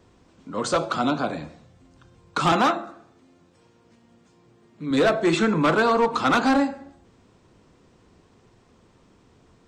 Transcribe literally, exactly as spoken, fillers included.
Doctor साहब खाना खा रहे हैं। खाना? मेरा पेशेंट मर रहा है और वो खाना खा रहे हैं?